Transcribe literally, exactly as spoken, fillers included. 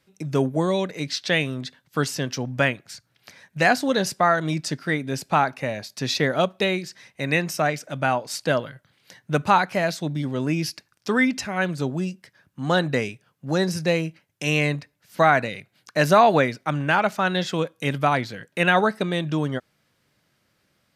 the World Exchange for Central Banks. That's what inspired me to create this podcast, to share updates and insights about Stellar. The podcast will be released three times a week, Monday, Wednesday, and Friday. As always, I'm not a financial advisor, and I recommend doing your